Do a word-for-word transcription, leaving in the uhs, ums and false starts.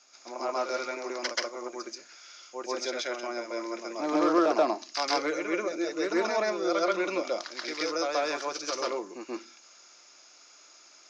നമ്മുടെ നാട്ടുകാരെല്ലാം കൂടി വന്ന പടക്കമൊക്കെ പൊട്ടിച്ച് ഓടിച്ചതിന് ശേഷമാണ് ഞാൻ വീടാണോ? ആ വീട് വീട് വീടെന്ന് പറയാൻ വേറെ വീടൊന്നുമില്ല. എനിക്ക് ഇവിടെ താഴെ കുറച്ച് സ്ഥലമേ ഉള്ളൂ.